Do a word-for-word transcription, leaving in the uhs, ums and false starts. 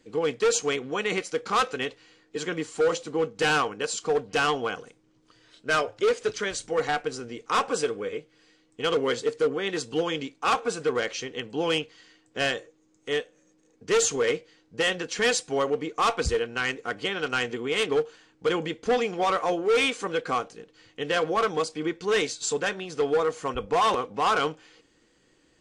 going this way, when it hits the continent, it's going to be forced to go down. That's called downwelling. Now, if the transport happens in the opposite way, in other words, if the wind is blowing the opposite direction and blowing uh, uh, this way, then the transport will be opposite, and nine, again at a ninety degree angle, but it will be pulling water away from the continent, and that water must be replaced. So that means the water from the bottom